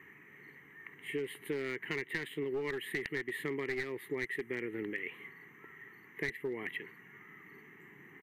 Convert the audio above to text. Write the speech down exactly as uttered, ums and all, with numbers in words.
Just uh, kind of testing the water, see if maybe somebody else likes it better than me. Thanks for watching.